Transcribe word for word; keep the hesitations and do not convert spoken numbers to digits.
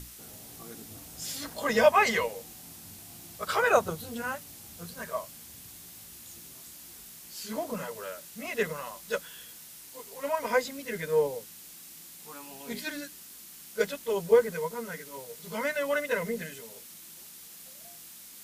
これやばいよ。カメラだったら映るんじゃない？映んないか。すごくないこれ。見えてるかな。じゃあ俺も今配信見てるけど、これも映るがちょっとぼやけて分かんないけど、画面の汚れみたいなのが見えてるでしょ。